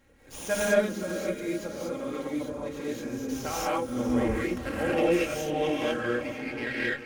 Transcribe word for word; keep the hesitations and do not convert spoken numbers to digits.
Seven centimeters of the South Korea, only over here.